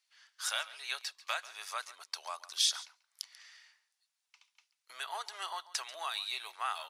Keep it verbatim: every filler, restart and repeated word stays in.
חייב להיות בד בבד עם התורה הקדושה. מאוד מאוד תמוה יהיה לומר